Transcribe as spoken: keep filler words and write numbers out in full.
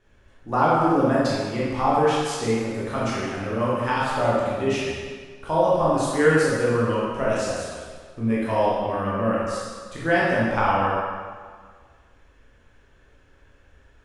Loudly lamenting the impoverished state of the country and their own half-starved condition, call upon the spirits of their remote predecessors, whom they call Murmur Murrans, to grant them power